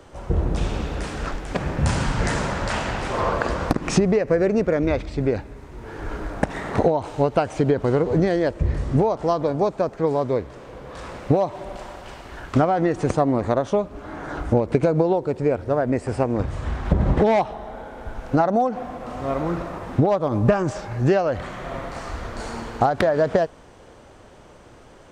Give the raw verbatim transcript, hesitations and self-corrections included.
К себе, поверни прям мяч к себе. О, вот так себе поверни. Нет, нет, вот ладонь, вот ты открыл ладонь. Во, давай вместе со мной, хорошо? Вот, ты как бы локоть вверх, давай вместе со мной. О, нормуль? Нормуль. Вот он, дэнс, делай. Опять, опять.